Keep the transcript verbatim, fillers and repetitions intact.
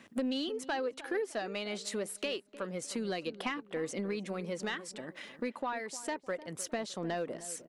The means by which Crusoe managed to escape from his two-legged captors and rejoin his master requires separate and special notice.